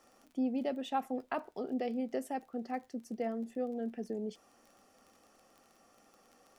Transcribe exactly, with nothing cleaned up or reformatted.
die Wiederbeschaffung ab und unterhielt deshalb Kontakte zu deren führenden Persönlichkeiten.